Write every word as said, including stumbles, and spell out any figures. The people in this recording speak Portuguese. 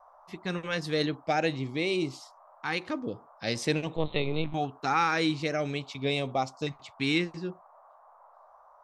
ficando mais velho para de vez, aí acabou. Aí você não consegue nem voltar e geralmente ganha bastante peso.